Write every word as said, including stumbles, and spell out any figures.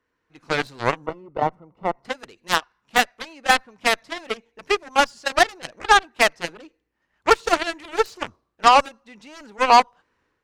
declares the Lord, bring you back from captivity. Now, bring you back from captivity, the people must have said, wait a minute, we're not in captivity. We're still here in Jerusalem. And all the Judeans, we're all